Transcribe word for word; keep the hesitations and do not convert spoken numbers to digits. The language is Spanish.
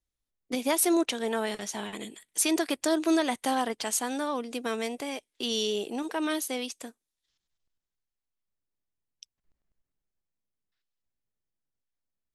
Desde hace mucho que no veo esa banana. Siento que todo el mundo la estaba rechazando últimamente y nunca más he visto.